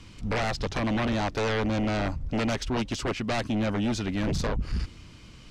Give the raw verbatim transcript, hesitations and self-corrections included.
blast a ton of money out there, and then uh, the next week you switch it back and you never use it again. So